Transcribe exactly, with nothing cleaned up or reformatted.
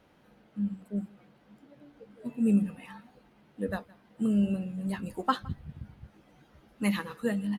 อืมกูว่ากูมีมึงทำไมอะหรือแบบมึงมึงมึงอยากมีกูปะในฐานะเพื่อนนี่แหละ